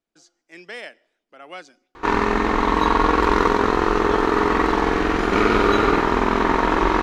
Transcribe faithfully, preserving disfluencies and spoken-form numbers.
was in bed, but I wasn't.